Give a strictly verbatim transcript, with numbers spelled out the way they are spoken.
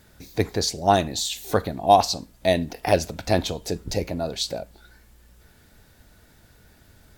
I think this line is freaking awesome and has the potential to take another step.